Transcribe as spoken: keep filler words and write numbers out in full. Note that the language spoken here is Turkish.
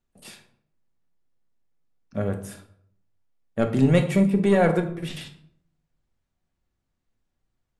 Evet. Ya bilmek çünkü bir yerde bir,